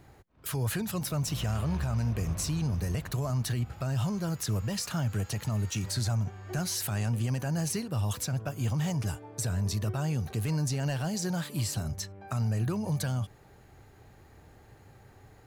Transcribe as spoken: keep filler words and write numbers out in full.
Vor fünfundzwanzig Jahren kamen Benzin- und Elektroantrieb bei Honda zur Best Hybrid Technology zusammen. Das feiern wir mit einer Silberhochzeit bei Ihrem Händler. Seien Sie dabei und gewinnen Sie eine Reise nach Island. Anmeldung unter